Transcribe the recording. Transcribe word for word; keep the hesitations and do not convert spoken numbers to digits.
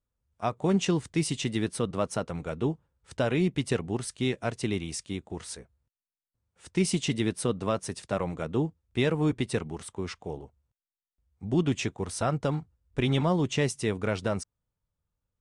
Окончил в тысяча девятьсот двадцатом году вторые петербургские артиллерийские курсы. В тысяча девятьсот двадцать втором году первую петербургскую школу. Будучи курсантом, принимал участие в гражданской